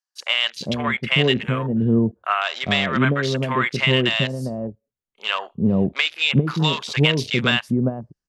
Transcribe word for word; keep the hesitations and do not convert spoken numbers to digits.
and Satori Tannen, who, who uh, you may uh, remember, you may remember Satori Tannen as, as, you know, you know making it making close it against UMass, UMass